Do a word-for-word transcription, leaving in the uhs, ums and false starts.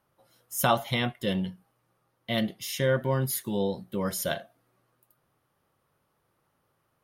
Southampton and Sherborne School, Dorset.